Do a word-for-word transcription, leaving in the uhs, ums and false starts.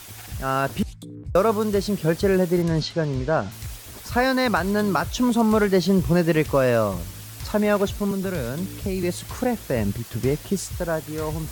아, 비... 여러분 대신 결제를 해드리는 시간입니다. 사연에 맞는 맞춤 선물을 대신 보내드릴 거예요. 참여하고 싶은 분들은 케이비에스 쿨 에프엠 비투비의 키스 더 라디오 홈